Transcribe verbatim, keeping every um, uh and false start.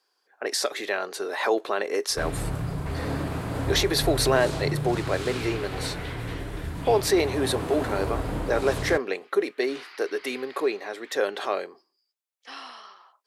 and it sucks you down to the hell planet itself. Your ship is forced to land and it is boarded by many demons. Upon seeing who is on board, however, they are left trembling. Could it be that the Demon Queen has returned home?